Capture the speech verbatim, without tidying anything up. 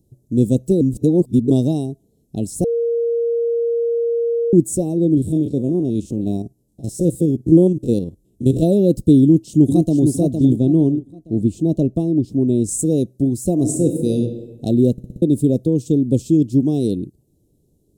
מבטא פירוק בגמרא על ספר צה"ל במלחמת לבנון הראשונה. הספר פלונטר מתאר את פעילות שלוחת המוסד בלבנון, ובשנת אלפיים ושמונה עשרה פורסם הספר עלייתו ונפילתו של בשיר ג'ומאייל.